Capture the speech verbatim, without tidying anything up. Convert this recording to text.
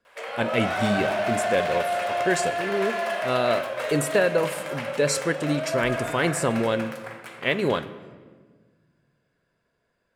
an idea instead of a person. Mm-hmm. Uh, instead of desperately trying to find someone, anyone.